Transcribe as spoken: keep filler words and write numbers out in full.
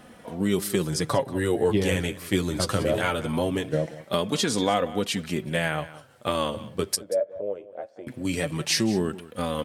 real feelings. They caught real organic yeah. feelings coming out of the moment, yep. uh, which is a lot of what you get now. Um, but to that point, I think we have matured um,